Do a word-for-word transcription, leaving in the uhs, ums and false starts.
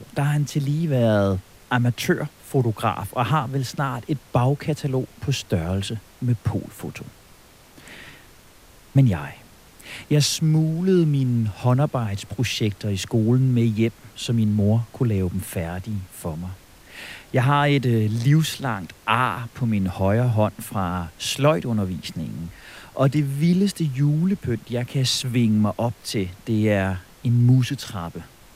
der har han tillige været amatørfotograf og har vel snart et bagkatalog på størrelse med polfoto. Men jeg, jeg smuglede mine håndarbejdsprojekter i skolen med hjem, så min mor kunne lave dem færdige for mig. Jeg har et øh, livslangt ar på min højre hånd fra sløjdundervisningen, og det vildeste julepynt, jeg kan svinge mig op til, det er en musetrappe